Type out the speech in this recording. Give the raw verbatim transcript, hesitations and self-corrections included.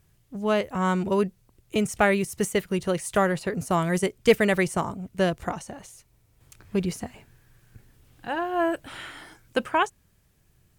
what um what would inspire you specifically to like start a certain song, or is it different every song, the process, would you say? Uh, the process